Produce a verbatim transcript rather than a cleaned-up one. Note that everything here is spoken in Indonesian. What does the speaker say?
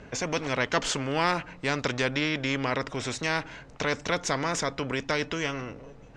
Saya buat ngerekap semua yang terjadi di Maret, khususnya thread-thread sama satu berita itu yang